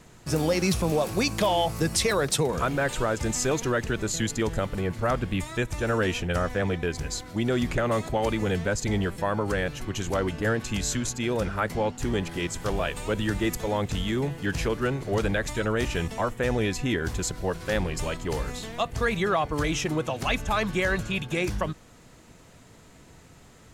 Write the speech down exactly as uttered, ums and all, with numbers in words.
And ladies from what we call the Territory. I'm Max Risden, sales director at the Sioux Steel Company, and proud to be fifth generation in our family business. We know you count on quality when investing in your farm or ranch, which is why we guarantee Sioux Steel and high-quality two-inch gates for life. Whether your gates belong to you, your children, or the next generation, our family is here to support families like yours. Upgrade your operation with a lifetime guaranteed gate from